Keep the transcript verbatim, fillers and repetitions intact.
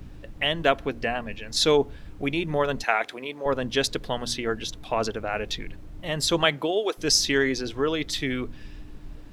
end up with damage. And so we need more than tact. We need more than just diplomacy or just a positive attitude. And so my goal with this series is really to